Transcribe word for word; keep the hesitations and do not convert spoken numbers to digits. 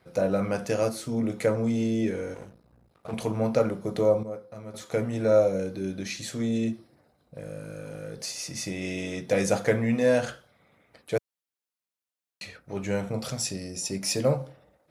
T'as l'Amaterasu, le Kamui, euh, contrôle mental, le Koto Ama- Amatsukami là, euh, de, de Shisui. Euh, c'est, c'est- t'as les arcanes lunaires. Tu vois, pour du un contre un, c'est c'est excellent.